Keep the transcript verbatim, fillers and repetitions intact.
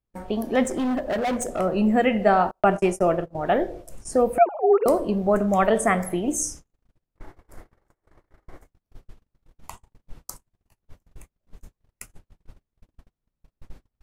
Let's in, uh, let's uh, inherit the purchase order model. So from import models and fields.